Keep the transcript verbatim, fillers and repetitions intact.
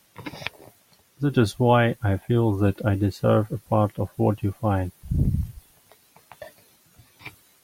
That is why I feel that I deserve a part of what you find.